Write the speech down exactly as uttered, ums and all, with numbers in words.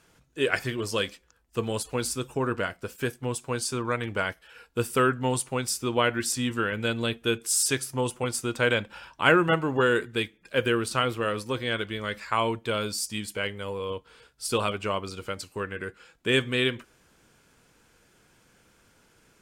I think it was like the most points to the quarterback, the fifth most points to the running back, the third most points to the wide receiver, and then like the sixth most points to the tight end. I remember where they there was times where I was looking at it being like, how does Steve Spagnuolo still have a job as a defensive coordinator? They have made him